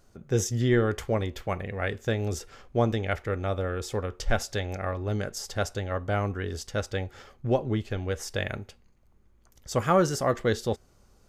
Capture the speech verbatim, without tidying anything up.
this year twenty twenty, right? Things, one thing after another, sort of testing our limits, testing our boundaries, testing what we can withstand. So how is this archway still?